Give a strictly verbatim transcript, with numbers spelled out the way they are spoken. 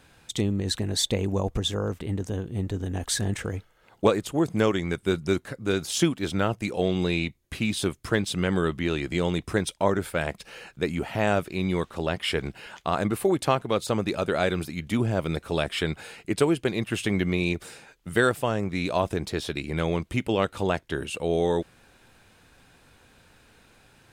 costume is going to stay well preserved into the into the next century. Well, it's worth noting that the, the the suit is not the only piece of Prince memorabilia, the only Prince artifact that you have in your collection. Uh, and before we talk about some of the other items that you do have in the collection, it's always been interesting to me verifying the authenticity. You know, when people are collectors or